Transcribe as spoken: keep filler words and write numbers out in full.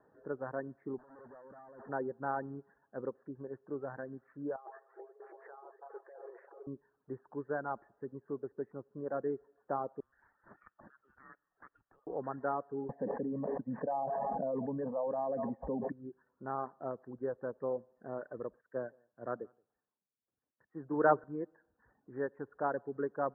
ministr zahraničí Lubomír Zaorálek na jednání evropských ministrů zahraničí a diskuze na předsednictvu Bezpečnostní rady státu o mandátu, se kterým zítra Lubomír Zaorálek vystoupí na půdě této Evropské rady. Chci zdůraznit, že Česká republika